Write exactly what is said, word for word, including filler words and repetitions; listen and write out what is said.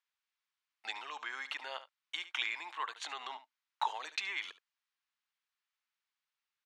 നിങ്ങൾ ഉപയോഗിക്കുന്ന ഈ ക്ലീനിങ് പ്രൊഡക്ട്സിനൊന്നും ക്വാളിറ്റിയേ ഇല്ല.